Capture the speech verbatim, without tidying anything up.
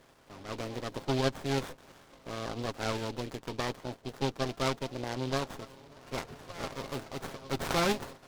Nou, wij denken dat het een goede optie is, uh, omdat hij uh, denk ik de buitengewoon veel kwaliteit heeft, met name in de opzet. Ja, het, het, het, het feit